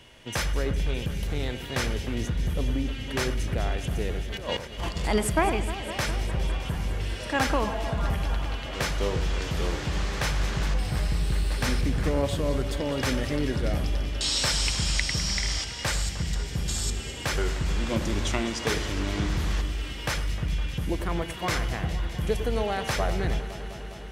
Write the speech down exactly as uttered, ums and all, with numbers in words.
and spray paint can thing that these elite goods guys did. Oh. And it sprays. It's kind of cool. That's dope. That's dope. You can cross all the toys and the haters out. We're going through the train station, man. Look how much fun I had, just in the last five minutes.